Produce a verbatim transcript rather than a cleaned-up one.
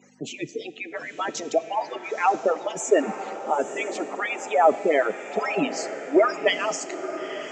Thank you very much. And to all of you out there, listen, uh, things are crazy out there. Please wear a mask.